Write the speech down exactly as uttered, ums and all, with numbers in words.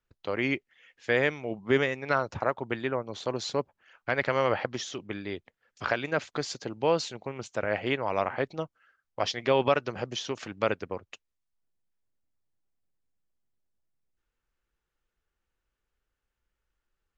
الطريق، فاهم؟ وبما اننا هنتحركوا بالليل وهنوصلوا الصبح، وانا كمان ما بحبش السوق بالليل، فخلينا في قصة الباص نكون مستريحين وعلى راحتنا، وعشان الجو برد ما بحبش السوق في البرد برضه.